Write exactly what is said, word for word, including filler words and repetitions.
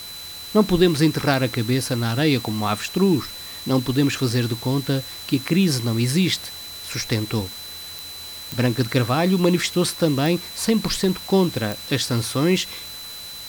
Não podemos enterrar a cabeça na areia como um avestruz, não podemos fazer de conta que a crise não existe, sustentou. Branca de Carvalho manifestou-se também cem por cento contra as sanções